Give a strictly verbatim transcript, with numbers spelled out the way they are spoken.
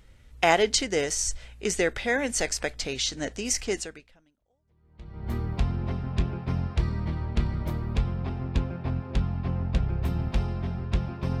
Added to this is their parents' expectation that these kids are becoming